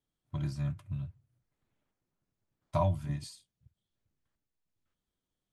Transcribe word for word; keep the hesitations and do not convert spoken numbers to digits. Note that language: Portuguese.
por exemplo, né? Talvez.